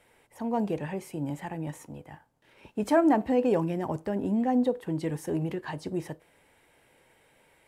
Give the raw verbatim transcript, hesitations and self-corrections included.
성관계를 할 수 있는 사람이었습니다. 이처럼 남편에게 영애는 어떤 인간적 존재로서 의미를 가지고 있었다.